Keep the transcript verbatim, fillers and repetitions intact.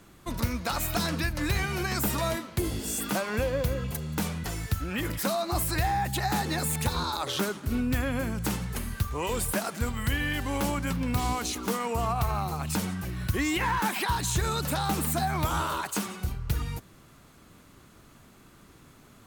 Достаньте длинный свой пистолет. Никто на свете не скажет нет. Пусть от любви будет ночь пылать. Я хочу танцевать.